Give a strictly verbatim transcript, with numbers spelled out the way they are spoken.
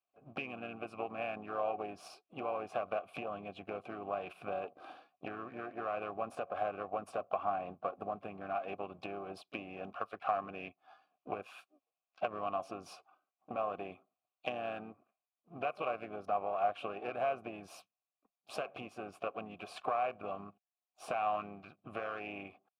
being an invisible man, you're always, you always have that feeling as you go through life that you're, you're, you're either one step ahead or one step behind. But the one thing you're not able to do is be in perfect harmony with everyone else's melody. And that's what I think this novel actually, it has these set pieces that when you describe them sound very